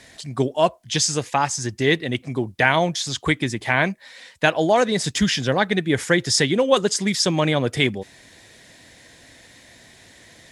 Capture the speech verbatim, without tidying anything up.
can go up just as fast as it did, and it can go down just as quick as it can, that a lot of the institutions are not going to be afraid to say, you know what, let's leave some money on the table.